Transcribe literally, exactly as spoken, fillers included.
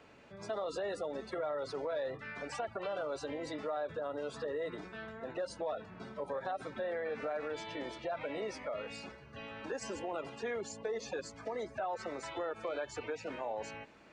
San Jose is only two hours away, and Sacramento is an easy drive down Interstate eighty. And guess what? Over half of Bay Area drivers choose Japanese cars. This is one of two spacious twenty thousand square foot exhibition halls